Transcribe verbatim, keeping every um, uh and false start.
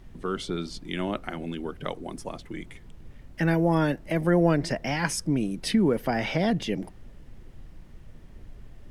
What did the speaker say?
versus, you know what, I only worked out once last week. And I want everyone to ask me, too, if I had gym.